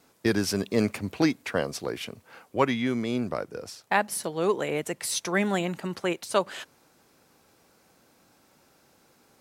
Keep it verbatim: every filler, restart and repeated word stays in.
it is an incomplete translation. What do you mean by this? Absolutely. It's extremely incomplete. So